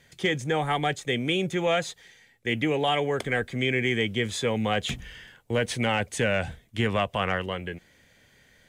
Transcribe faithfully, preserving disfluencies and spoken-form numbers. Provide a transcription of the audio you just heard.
Kids know how much they mean to us. They do a lot of work in our community. They give so much. Let's not uh, give up on our London.